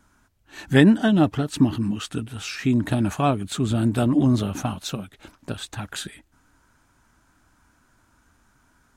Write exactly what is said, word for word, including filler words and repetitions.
Wenn einer Platz machen musste, das schien keine Frage zu sein, dann unser Fahrzeug, das Taxi.